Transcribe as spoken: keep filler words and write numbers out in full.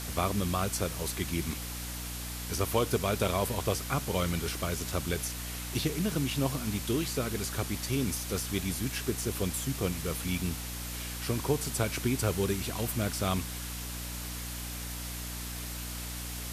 warme Mahlzeit ausgegeben. Es erfolgte bald darauf auch das Abräumen des Speisetabletts. Ich erinnere mich noch an die Durchsage des Kapitäns, dass wir die Südspitze von Zypern überfliegen. Schon kurze Zeit später wurde ich aufmerksam,